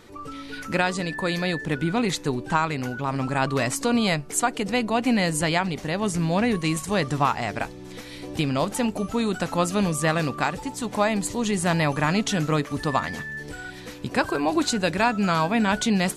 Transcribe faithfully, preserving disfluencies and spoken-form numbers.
Građani koji imaju prebivalište u Talinu, u glavnom gradu Estonije, svake dve godine za javni prevoz moraju da izdvoje dva evra. Tim novcem kupuju takozvanu zelenu karticu koja im služi za neograničen broj putovanja. I kako je moguće da grad na ovaj način ne